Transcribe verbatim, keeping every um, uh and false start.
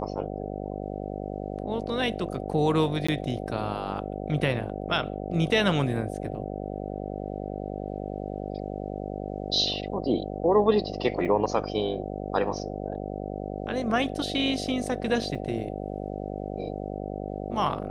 化されてる。フォートナイトかコールオブデューティーか、みたいな。まあ、似たようなもんでなんですけど。シーオーディー、コールオブデューティーって結構いろんな作品ありますよね。あれ、毎年新作出してて、うん、まあ、